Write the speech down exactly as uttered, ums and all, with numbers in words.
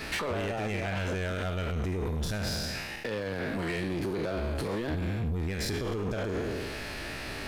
Hola, tenía ganas de hablar contigo, ¿cómo estás? Eh, muy bien, ¿y tú qué tal? ¿Todo bien? Mm, muy bien, estoy por preguntarte.